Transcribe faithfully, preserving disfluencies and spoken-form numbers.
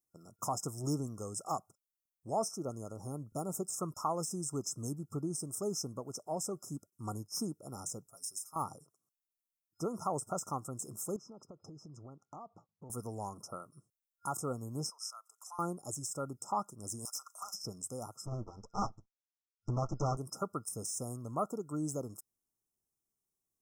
and the cost of living goes up. Wall Street, on the other hand, benefits from policies which maybe produce inflation, but which also keep money cheap and asset prices high. During Powell's press conference, inflation expectations went up over the long term. After an initial sharp decline, as he started talking, as he answered questions, they actually went up. The market dog interprets this, saying the market agrees that inflation